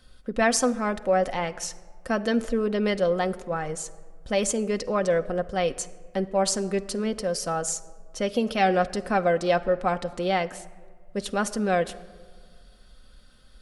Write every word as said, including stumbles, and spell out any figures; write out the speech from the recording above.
Prepare some hard-boiled eggs. Cut them through the middle lengthwise. Place in good order upon a plate and pour some good tomato sauce, taking care not to cover the upper part of the eggs, which must emerge